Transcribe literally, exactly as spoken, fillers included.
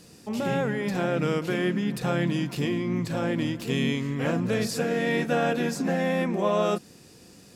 Mary had a baby, tiny king, tiny king, and they say that his name was